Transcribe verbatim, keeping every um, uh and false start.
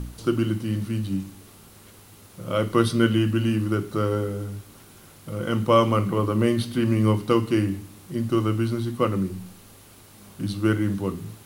stability in Fiji. I personally believe that uh, uh, empowerment or the mainstreaming of Tauke into the business economy is very important.